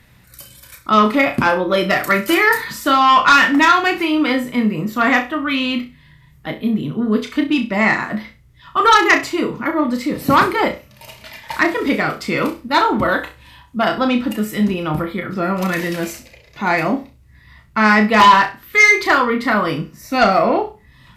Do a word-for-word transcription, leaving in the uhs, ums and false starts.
Okay, I will lay that right there. So uh, now my theme is ending. So I have to read an ending, ooh, which could be bad. Oh no, I got two. I rolled a two, so I'm good. I can pick out two. That'll work. But let me put this ending over here, so I don't want it in this pile. I've got fairy tale retelling. So